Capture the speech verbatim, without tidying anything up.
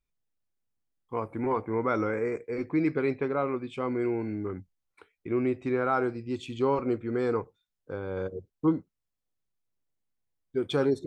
Ottimo, ottimo, bello. E, e quindi per integrarlo, diciamo, in un, in un itinerario di dieci giorni più o meno, eh, tu- cioè, riesco